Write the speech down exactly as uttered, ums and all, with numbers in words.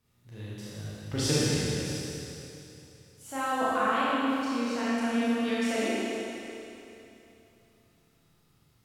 that uh, precipitates this? So I moved to San Antonio from New York City.